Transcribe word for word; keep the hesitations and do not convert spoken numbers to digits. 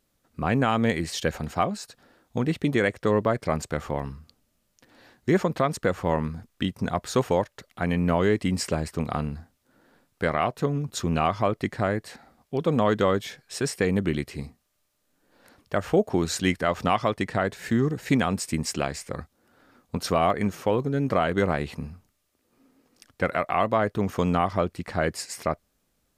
Mein Name ist Stefan Faust und ich bin Direktor bei Transperform. Wir von Transperform bieten ab sofort eine neue Dienstleistung an. Beratung zu Nachhaltigkeit oder Neudeutsch Sustainability. Der Fokus liegt auf Nachhaltigkeit für Finanzdienstleister, und zwar in folgenden drei Bereichen: der Erarbeitung von Nachhaltigkeitsstrategien,